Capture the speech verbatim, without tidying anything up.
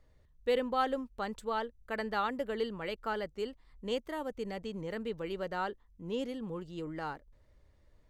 பெரும்பாலும் பன்ட்வால் கடந்த ஆண்டுகளில் மழைக்காலத்தில் நேத்ராவதி நதி நிரம்பி வழிவதால் நீரில் மூழ்கியுள்ளார்.